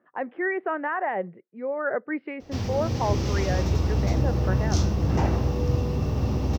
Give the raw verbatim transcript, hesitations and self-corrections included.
I'm curious on that end, your appreciation for Paul Kariya and just your fandom for him.